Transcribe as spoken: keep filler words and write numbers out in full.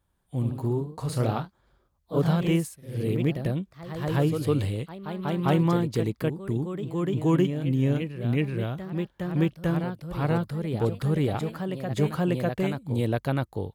ᱩᱱᱠᱩ ᱠᱷᱚᱥᱲᱟ ᱚᱫᱷᱟᱫᱮᱥ ᱨᱮ ᱢᱤᱫᱴᱟᱝ ᱛᱷᱟᱭᱤ ᱥᱚᱞᱦᱮ ᱟᱭᱢᱟ ᱡᱟᱞᱞᱤᱠᱟᱴᱴᱩ ᱜᱚᱲᱤᱪ ᱱᱤᱭᱟᱹ ᱱᱤᱨᱲᱟᱹ ᱢᱤᱫᱴᱟᱝ ᱯᱷᱟᱨᱟᱠ ᱵᱚᱫᱽᱫᱷᱚ ᱨᱮᱭᱟᱜ ᱡᱚᱠᱷᱟ ᱞᱮᱠᱟᱛᱮ ᱧᱮᱞ ᱟᱠᱟᱱᱟ ᱠᱚ ᱾